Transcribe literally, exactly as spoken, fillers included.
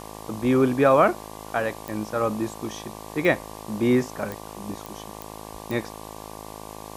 So B will be our correct answer of this question. ठीक है, B is correct of this question. Next,